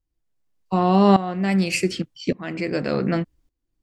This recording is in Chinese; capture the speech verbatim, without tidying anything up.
哦，那你是挺喜欢这个的，能。